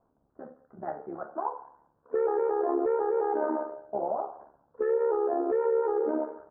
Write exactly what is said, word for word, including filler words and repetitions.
Just vanity once more. Or